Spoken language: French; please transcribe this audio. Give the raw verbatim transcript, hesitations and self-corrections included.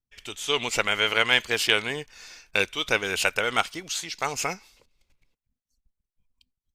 Puis tout ça, moi, ça m'avait vraiment impressionné. Euh, toi, t'avais- ça t'avait marqué aussi, je pense, hein?